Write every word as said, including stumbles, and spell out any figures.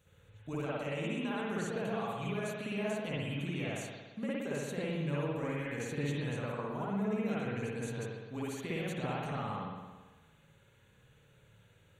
With up to eighty-nine percent off U S P S and U P S. Make the same no-brainer decision as over one million other businesses with Stamps dot com.